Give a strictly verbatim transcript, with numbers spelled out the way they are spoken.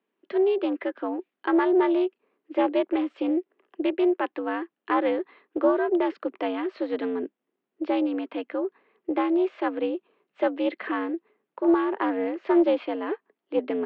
धुननि देंखोखौ अमाल मालिक, जावेद महसिन, बिपिन पाटवा आरो गौरव दासगुप्ताया सुजुदोंमोन, जायनि मेथाइखौ दानिश साबरी, शब्बीर खान, कुमार आरो संजय सेला लिरदोंमोन।